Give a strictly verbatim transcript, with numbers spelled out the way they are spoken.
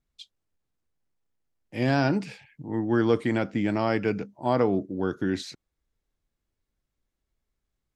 And we're looking at the United Auto Workers